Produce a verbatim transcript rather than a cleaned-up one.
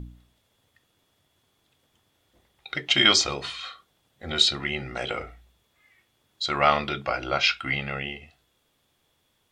Picture yourself in a serene meadow, surrounded by lush greenery,